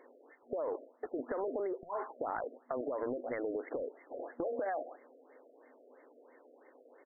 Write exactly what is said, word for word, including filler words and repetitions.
So, can someone from the outside of government handle this case? What's that?